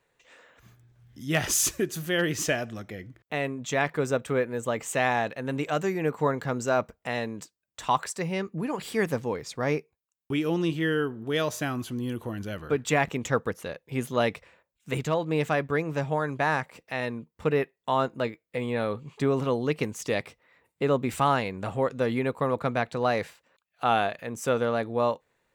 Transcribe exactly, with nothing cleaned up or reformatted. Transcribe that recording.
Yes, it's very sad looking. And Jack goes up to it and is like sad. And then the other unicorn comes up and talks to him. We don't hear the voice, right? We only hear whale sounds from the unicorns ever. But Jack interprets it. He's like, they told me if I bring the horn back and put it on, like, and, you know, do a little lick and stick, it'll be fine. The hor- the unicorn will come back to life. Uh, and so they're like, well,